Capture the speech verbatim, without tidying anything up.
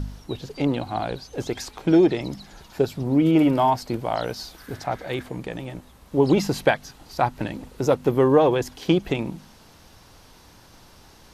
which is in your hives, is excluding this really nasty virus, the type A, from getting in. What we suspect is happening is that the Varroa is keeping